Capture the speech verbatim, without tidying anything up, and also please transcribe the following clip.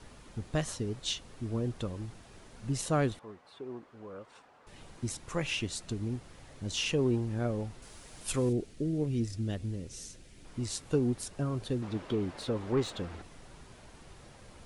The passage, he went on, besides for its own worth, is precious to me as showing how, through all his madness, his thoughts entered the gates of wisdom.